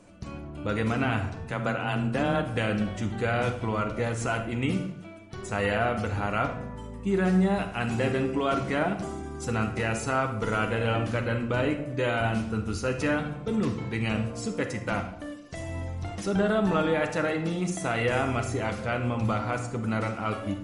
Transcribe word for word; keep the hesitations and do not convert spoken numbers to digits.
Bagaimana kabar Anda dan juga keluarga saat ini? Saya berharap kiranya Anda dan keluarga senantiasa berada dalam keadaan baik dan tentu saja penuh dengan sukacita. Saudara, melalui acara ini saya masih akan membahas kebenaran Alkitab